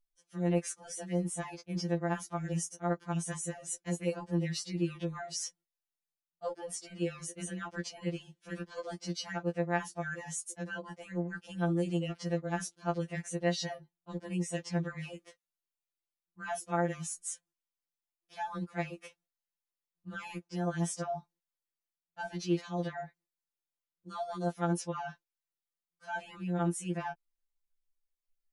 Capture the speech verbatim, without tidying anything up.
For an exclusive insight into the Grasp artists' art processes as they open their studio doors. Open Studios is an opportunity for the public to chat with the Grasp artists about what they are working on leading up to the Grasp Public Exhibition, opening September eighth. Grasp artists: Callum Craig, Maya Dill Estel, Avijit Halder, Lola Lefrancois, Claudia Mironsiva.